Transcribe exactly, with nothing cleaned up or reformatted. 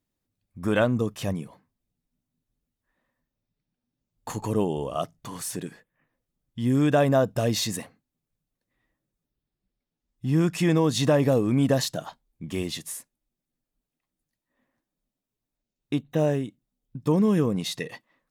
グランドキャニオン。心を圧倒する雄大な大自然。悠久の時代が生み出した芸術。一体どのようにして